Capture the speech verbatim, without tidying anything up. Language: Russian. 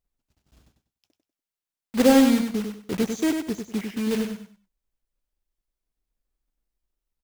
Драники, рецепты с кефиром.